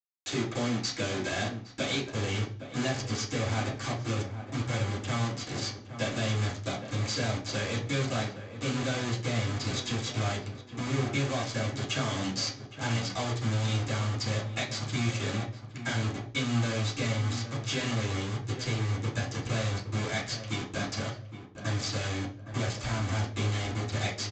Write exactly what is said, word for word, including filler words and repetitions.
two points go there, but equally Leicester still had a couple of incredible chances that they messed up themselves. So it feels like in those games it's just like we'll give ourselves a chance and it's ultimately down to execution, and in those games generally the team with the better players will execute better, and so West Ham have been able to execute